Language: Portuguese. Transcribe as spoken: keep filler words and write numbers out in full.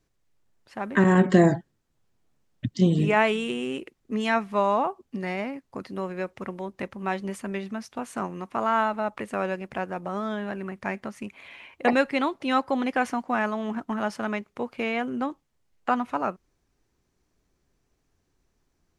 sabe? Ah, tá. E Entendi. aí, minha avó, né, continuou vivendo por um bom tempo mais nessa mesma situação. Não falava, precisava de alguém para dar banho, alimentar. Então, assim, eu meio que não tinha uma comunicação com ela, um, um relacionamento, porque ela não, ela não falava.